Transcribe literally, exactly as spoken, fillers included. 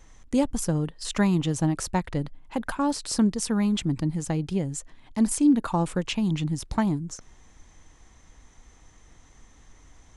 The episode, strange as unexpected, had caused some disarrangement in his ideas and seemed to call for a change in his plans.